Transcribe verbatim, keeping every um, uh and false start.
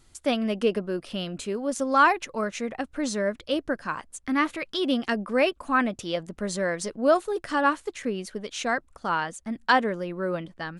thing the Gigaboo came to was a large orchard of preserved apricots, and after eating a great quantity of the preserves, it willfully cut off the trees with its sharp claws and utterly ruined them.